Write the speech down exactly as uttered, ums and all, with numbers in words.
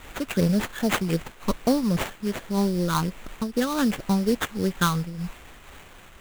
The genus has lived for almost its whole life on the islands on which we found him.